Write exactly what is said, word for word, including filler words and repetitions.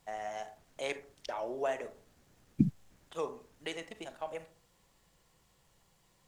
À, em đậu qua được. Thường đi thi tiếp viên hàng không em